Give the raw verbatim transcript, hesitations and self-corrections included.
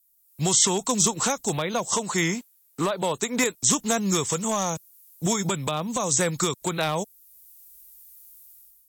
Một số công dụng khác của máy lọc không khí: loại bỏ tĩnh điện, giúp ngăn ngừa phấn hoa, bụi bẩn bám vào rèm cửa, quần áo.